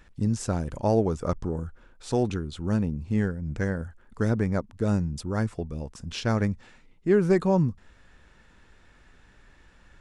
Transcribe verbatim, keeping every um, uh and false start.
Inside, all was uproar, soldiers running here and there, grabbing up guns, rifle belts, and shouting, "Here they come!"